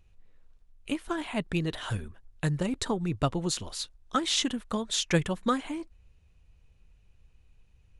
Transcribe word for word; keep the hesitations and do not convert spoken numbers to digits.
If I had been at home and they told me Bubba was lost, I should have gone straight off my head.